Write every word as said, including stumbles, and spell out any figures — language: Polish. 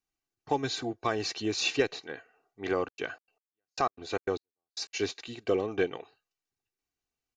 "Pomysł pański jest świetny, milordzie, sam zawiozę was wszystkich do Londynu."